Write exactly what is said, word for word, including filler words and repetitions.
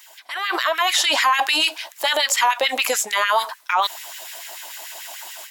And I'm, I'm actually happy that it's happened because now I'll